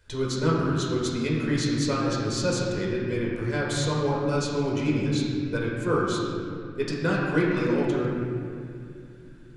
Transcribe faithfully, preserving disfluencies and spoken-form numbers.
to its numbers, which the increase in size necessitated made it perhaps somewhat less homogeneous than at first. It did not greatly alter